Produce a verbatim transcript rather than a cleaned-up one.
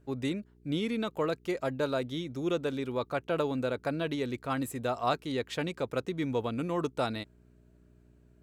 ಉದ್ದೀನ್ ನೀರಿನ ಕೊಳಕ್ಕೆ ಅಡ್ಡಲಾಗಿ ದೂರದಲ್ಲಿರುವ ಕಟ್ಟಡವೊಂದರ ಕನ್ನಡಿಯಲ್ಲಿ ಕಾಣಿಸಿದ ಆಕೆಯ ಕ್ಷಣಿಕ ಪ್ರತಿಬಿಂಬವನ್ನು ನೋಡುತ್ತಾನೆ.